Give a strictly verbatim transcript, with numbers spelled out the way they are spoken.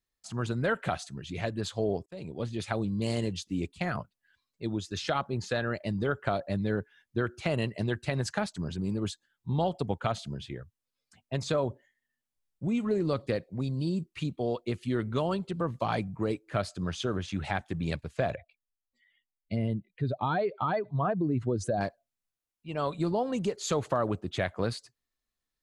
customers and their customers. You had this whole thing. It wasn't just how we managed the account. It was the shopping center and their cu- and their their tenant and their tenant's customers. I mean, there was multiple customers here. And so we really looked at, we need people, if you're going to provide great customer service, you have to be empathetic. And because I, I, my belief was that, you know, you'll only get so far with the checklist.